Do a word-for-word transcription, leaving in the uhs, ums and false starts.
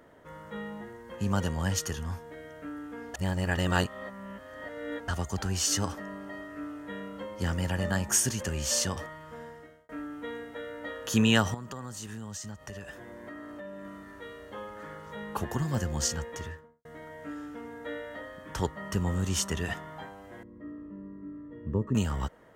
今でも愛してるの？やめられまい。タバコと一緒。やめられない薬と一緒。君は本当の自分を失ってる。心までも失ってる。とっても無理してる。僕にはわ